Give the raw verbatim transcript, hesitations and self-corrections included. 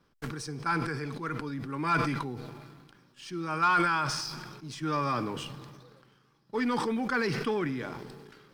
representantes del cuerpo diplomático, ciudadanas y ciudadanos. Hoy nos convoca la historia,